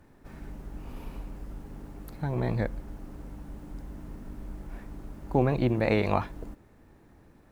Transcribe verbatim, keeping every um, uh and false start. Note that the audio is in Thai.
ช่างแม่งเถอะกูแม่งอินไปเองว่ะ